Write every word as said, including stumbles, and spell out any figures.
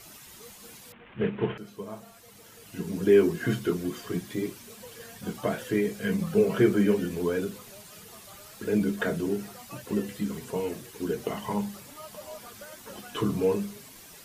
Mais pour ce soir, je voulais juste vous souhaiter de passer un bon réveillon de Noël, plein de cadeaux pour les petits enfants, pour les parents, pour tout le monde.